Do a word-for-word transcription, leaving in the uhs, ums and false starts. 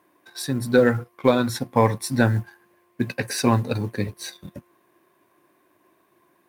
since their clan supports them with excellent advocates.